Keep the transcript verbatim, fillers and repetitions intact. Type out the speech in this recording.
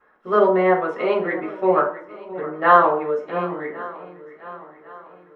The little man was angry before, but now he was angry with